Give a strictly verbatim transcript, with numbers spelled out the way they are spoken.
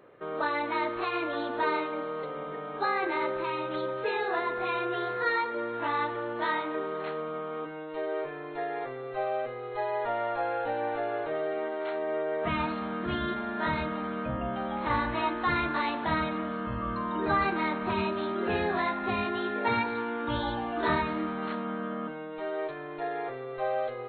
One a penny bun, one a penny, two a penny, hot cross buns. Fresh sweet buns, come and buy my buns. One a penny, two a penny, fresh sweet buns.